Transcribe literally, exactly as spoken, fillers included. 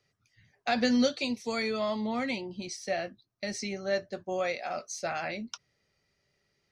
"I've been looking for you all morning," he said, as he led the boy outside.